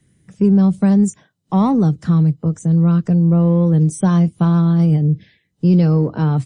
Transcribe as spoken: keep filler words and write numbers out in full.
female friends all love comic books and rock and roll and sci-fi and, you know, uh,